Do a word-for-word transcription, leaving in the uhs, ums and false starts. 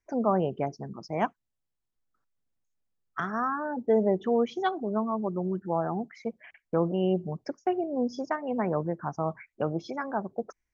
같은 거 얘기하시는 거세요? 아, 네네. 저 시장 구경하고 너무 좋아요. 혹시 여기 뭐 특색 있는 시장이나 여기 가서, 여기 시장 가서 꼭